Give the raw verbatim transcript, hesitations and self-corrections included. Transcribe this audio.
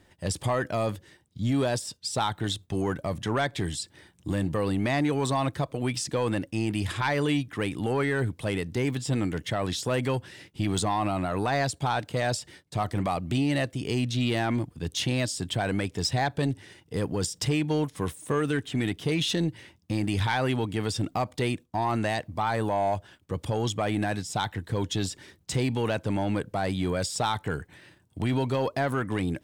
as part of U S Soccer's board of directors. Lynn Burley-Manuel was on a couple weeks ago, and then Andy Hiley, great lawyer who played at Davidson under Charlie Slagle. He was on on our last podcast talking about being at the A G M with a chance to try to make this happen. It was tabled for further communication. Andy Hiley will give us an update on that bylaw proposed by United Soccer Coaches, tabled at the moment by U S Soccer. We will go evergreen